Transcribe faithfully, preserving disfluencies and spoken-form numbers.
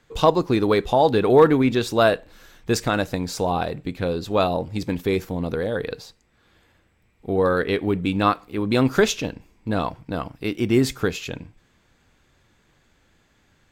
publicly the way Paul did, or do we just let this kind of thing slide because, well, he's been faithful in other areas? Or it would be not, it would be unchristian. No, no, it, it is Christian.